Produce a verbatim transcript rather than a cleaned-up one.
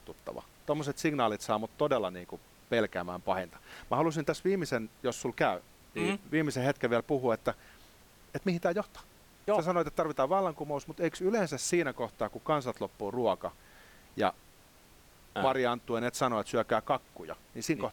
huolestuttava. Tuommoiset signaalit saa mut todella niin kuin pelkäämään pahinta. Mä halusin tässä viimeisen, jos sul käy, niin mm. viimeisen hetken vielä puhua, että, että mihin tämä johtaa. Joo. Sä sanoit, että tarvitaan vallankumous, mutta eikö yleensä siinä kohtaa, kun kansat loppuu ruoka ja Mari Anttuen et sano, että syökää kakkuja, niin siinä niin.